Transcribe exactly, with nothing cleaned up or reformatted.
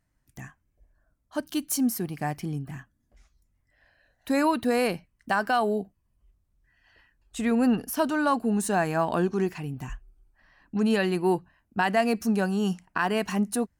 헛기침 소리가 들린다. 되오 돼. 나가오. 주룡은 서둘러 공수하여 얼굴을 가린다. 문이 열리고 마당의 풍경이 아래 반쪽